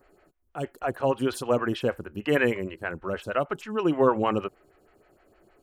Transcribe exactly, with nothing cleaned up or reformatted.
I, I called you a celebrity chef at the beginning and you kind of brushed that up, but you really were one of the